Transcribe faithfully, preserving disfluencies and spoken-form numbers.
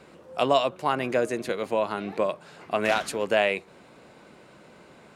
A lot of planning goes into it beforehand, but on the actual day,